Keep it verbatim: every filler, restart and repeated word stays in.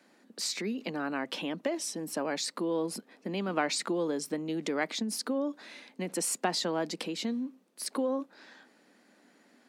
street and on our campus. And so our schools, the name of our school is the New Direction School, and it's a special education school.